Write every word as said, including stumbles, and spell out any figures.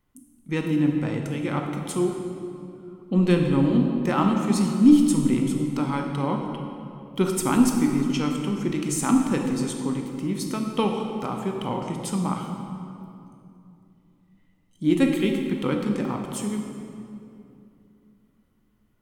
werden ihnen Beiträge abgezogen, um den Lohn, der an und für sich nicht zum Lebensunterhalt taugt, durch Zwangsbewirtschaftung für die Gesamtheit dieses Kollektivs dann doch dafür tauglich zu machen. Jeder kriegt bedeutende Abzüge